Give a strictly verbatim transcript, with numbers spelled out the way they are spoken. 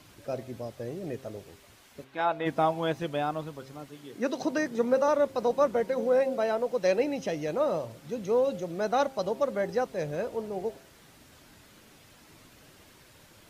सरकार की बात है ये नेता लोगों की। तो क्या नेताओं को ऐसे बयानों से बचना चाहिए? ये तो खुद एक जिम्मेदार पदों पर बैठे हुए हैं, इन बयानों को देना ही नहीं चाहिए ना। जो जो जिम्मेदार पदों पर बैठ जाते हैं उन लोगों